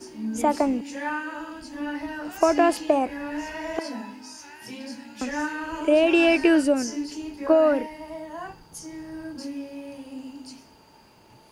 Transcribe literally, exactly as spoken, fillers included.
Second, photosphere. Radiative zone. Core.